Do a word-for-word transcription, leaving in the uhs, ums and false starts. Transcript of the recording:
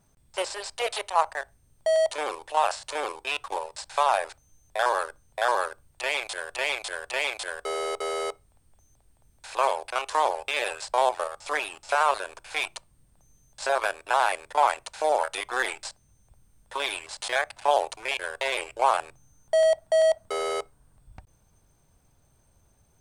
This is Digitalker. two plus two equals five. Error, error, danger, danger, danger. Flow control is over three thousand feet. seventy-nine point four degrees. Please check voltmeter A one.